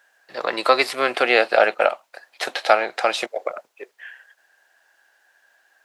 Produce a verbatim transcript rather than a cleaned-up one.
だからにかげつぶんとりあえずあるから、ちょっと楽しもうかなって。